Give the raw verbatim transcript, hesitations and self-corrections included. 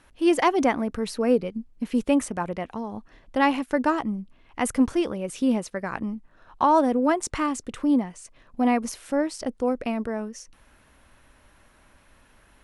He is evidently persuaded, if he thinks about it at all, that I have forgotten, as completely as he has forgotten, all that once passed between us when I was first at Thorpe Ambrose.